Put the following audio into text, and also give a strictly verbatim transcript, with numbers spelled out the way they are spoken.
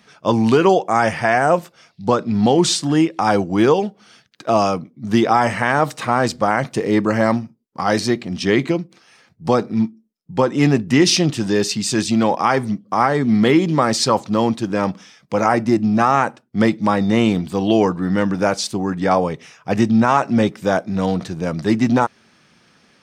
A little I have, but mostly I will. Uh, the I have ties back to Abraham, Isaac, and Jacob. But, but in addition to this, he says, you know, I've, I made myself known to them, but I did not make my name, the Lord. Remember, that's the word Yahweh. I did not make that known to them. They did not.